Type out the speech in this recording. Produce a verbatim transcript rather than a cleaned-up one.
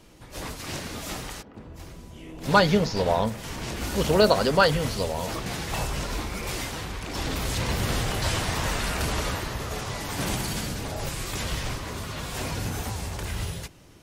慢性死亡，不出来打就慢性死亡。